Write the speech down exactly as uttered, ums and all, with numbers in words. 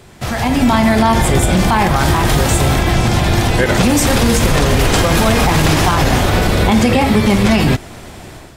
For any minor lapses in firearm accuracy, use your boost ability to avoid enemy fire, and to get within range.